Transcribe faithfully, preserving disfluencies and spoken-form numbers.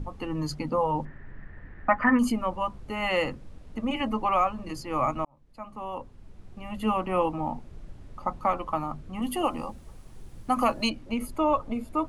思ってるんですけど、坂道登って、で、見るところあるんですよ。あの、ちゃんと入場料もかかるかな。入場料なんかリ、リフト、リフト